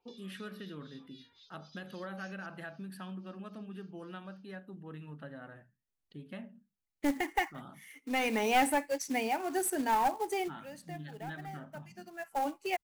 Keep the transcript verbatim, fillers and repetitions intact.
को ईश्वर से जोड़ देती। अब मैं थोड़ा सा अगर आध्यात्मिक साउंड करूंगा तो मुझे बोलना मत कि यार तू बोरिंग होता जा रहा है। ठीक है। हाँ। नहीं नहीं, ऐसा कुछ नहीं है, मुझे सुनाओ, मुझे हाँ इंटरेस्ट है मैं पूरा। मैं मैंने बताता तभी तो हूँ। तुम्हें फोन किया।